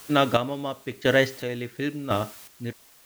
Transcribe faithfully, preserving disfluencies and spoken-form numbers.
ના ગામમાં પિક્ચરાઇઝ થયેલી ફિલ્મના